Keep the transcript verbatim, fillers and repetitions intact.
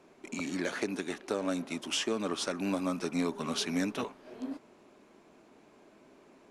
¿Y la gente que está en la institución, o los alumnos, no han tenido conocimiento?